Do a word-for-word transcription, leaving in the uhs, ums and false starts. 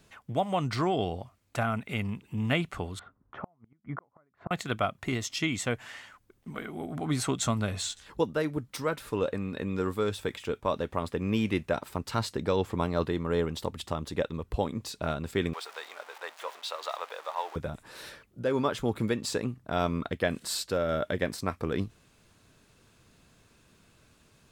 one one draw down in Naples. Tom, you got quite excited about P S G. So what were your thoughts on this? Well, they were dreadful in, in the reverse fixture at Parc des Princes. They needed that fantastic goal from Angel Di Maria in stoppage time to get them a point. Uh, and the feeling was that they, you know, that they'd got themselves out of a bit of a hole with that. They were much more convincing um, against uh, against Napoli.